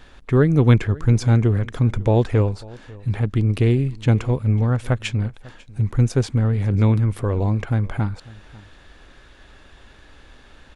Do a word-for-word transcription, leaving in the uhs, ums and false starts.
During the winter, Prince Andrew had come to Bald Hills, and had been gay, gentle, and more affectionate than Princess Mary had known him for a long time past.